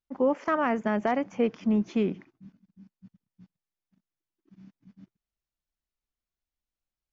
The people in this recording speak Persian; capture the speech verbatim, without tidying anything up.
گفتم از نظر تکنیکی.